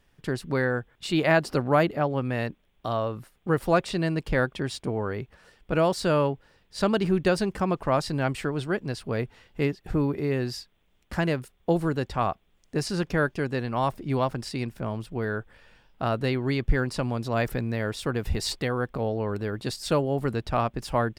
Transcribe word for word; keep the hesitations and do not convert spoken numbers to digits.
where she adds the right element of reflection in the character's story, but also somebody who doesn't come across, and I'm sure it was written this way, is, who is kind of over the top. This is a character that in off, you often see in films where uh, they reappear in someone's life and they're sort of hysterical or they're just so over the top it's hard